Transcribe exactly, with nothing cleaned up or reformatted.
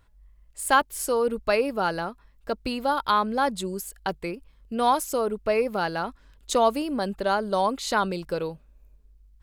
ਸੱਤ ਸੌ ਰੁਪਏ, ਵਾਲਾ ਕਪਿਵਾ ਆਂਵਲਾ ਜੂਸ ਅਤੇ ਨੌਂ ਸੌ ਰੁਪਏ, ਵਾਲਾ ਚੌਵੀਂ ਮੰਤਰਾਂ ਲੌਂਗ ਸ਼ਾਮਿਲ ਕਰੋ